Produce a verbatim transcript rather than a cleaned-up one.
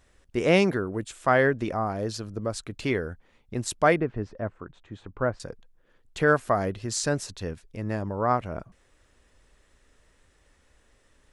The anger which fired the eyes of the musketeer, in spite of his efforts to suppress it, terrified his sensitive inamorata.